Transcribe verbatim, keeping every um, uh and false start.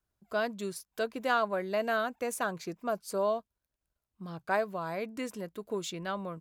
तुकां ज्युस्त कितें आवडलें ना तें सांगशीत मातसो? म्हाकाय वायट दिसलें तूं खोशी ना म्हूण.